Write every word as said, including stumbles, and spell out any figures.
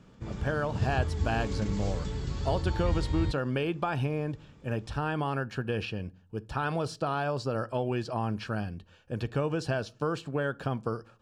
Apparel, hats, bags, and more. Altacovis boots are made by hand in a time-honored tradition with timeless styles that are always on trend. And Tecovas has first wear comfort